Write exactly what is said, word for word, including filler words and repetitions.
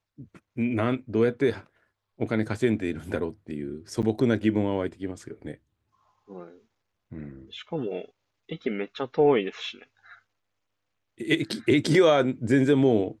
なん、どうやってお金稼いでいるんだろうっていう素朴な疑問は湧いてきますけどね。はい。うん。しかも、駅めっちゃ遠いですしね。駅、駅は全然も